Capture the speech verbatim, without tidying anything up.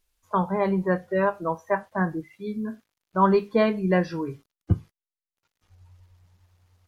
en réalisateur dans certains des films dans lesquels il a joué.